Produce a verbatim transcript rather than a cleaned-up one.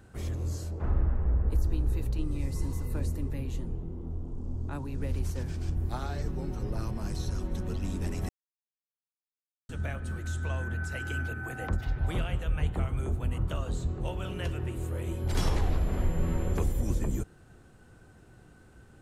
It's been fifteen years since the first invasion. Are we ready, sir? I won't allow myself to believe anything. It's about to explode and take England with it. We either make our move when it does, or we'll never be free. The fourth in your